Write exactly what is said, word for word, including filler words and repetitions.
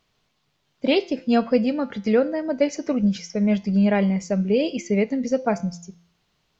В-третьих, необходима определенная модель сотрудничества между Генеральной Ассамблеей и Советом Безопасности.